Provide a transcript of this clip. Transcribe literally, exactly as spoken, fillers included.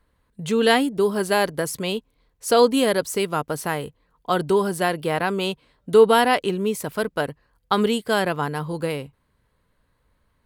جولائی دو ہزار دس میں سعودی عرب سے واپس آئے اور دو ہزار گیارہ میں دوبارہ علمی سفر پر امریکا روانہ ہو گئے ۔